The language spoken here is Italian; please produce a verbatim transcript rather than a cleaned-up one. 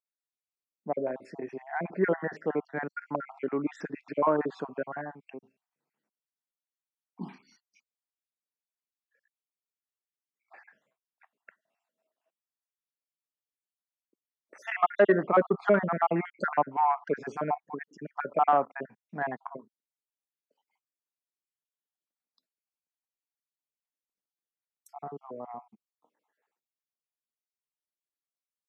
Vabbè, sì, sì, anch'io mi esco lo zero del mare, l'Ulisse di Joyce, ovviamente. Sì, magari le traduzioni non aiutano a volte, se sono un pochettino datate, ecco. Allora,